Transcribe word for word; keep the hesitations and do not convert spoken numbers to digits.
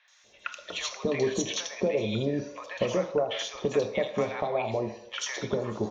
W ciągu tych czterech dni odeszła przedostatnia fala moich czytelników.